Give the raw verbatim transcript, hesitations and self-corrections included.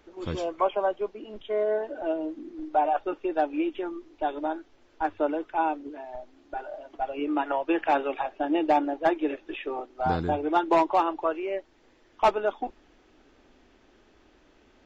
با توجه به این که بر اساس رویه‌ای که تقریبا از سال قبل برای منابع قرض‌الحسنه در نظر گرفته شد و بله. تقریبا بانک‌ها همکاری قابل خوب